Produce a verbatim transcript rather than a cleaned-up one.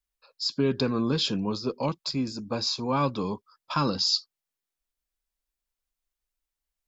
Spared demolition was the Ortiz Basualdo Palace.